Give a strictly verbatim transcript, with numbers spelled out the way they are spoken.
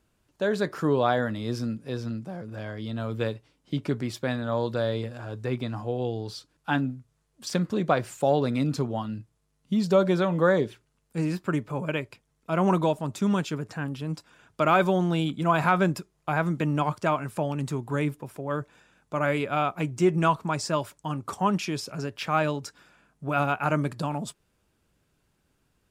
There's a cruel irony, isn't isn't there? There, you know, that he could be spending all day uh, digging holes, and simply by falling into one, he's dug his own grave. He's pretty poetic. I don't want to go off on too much of a tangent, but I've only, you know, I haven't, I haven't been knocked out and fallen into a grave before, but I, uh, I did knock myself unconscious as a child uh, at a McDonald's.